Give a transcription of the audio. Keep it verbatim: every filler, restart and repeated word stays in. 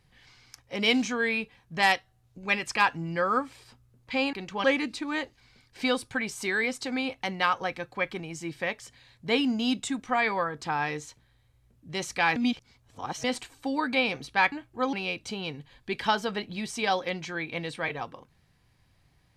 An injury that, when it's got nerve pain related to it, feels pretty serious to me and not like a quick and easy fix. They need to prioritize this guy. Missed four games back in twenty eighteen because of a U C L injury in his right elbow.